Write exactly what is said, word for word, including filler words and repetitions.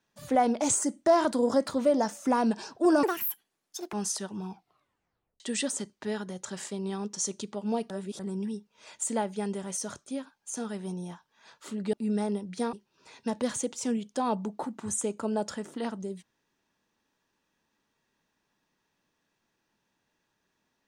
Flemme, est se perdre ou retrouver la flamme ou l'inverse. Je pense sûrement. Toujours cette peur d'être fainéante, ce qui pour moi est la vie la nuit. Cela vient de ressortir sans revenir. Fulgure humaine, bien. Ma perception du temps a beaucoup poussé comme notre fleur de vie.